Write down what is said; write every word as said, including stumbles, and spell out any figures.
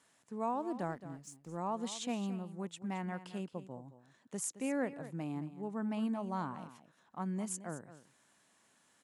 Through all the darkness, through all the shame of which men are capable, the spirit of man will remain alive on this earth.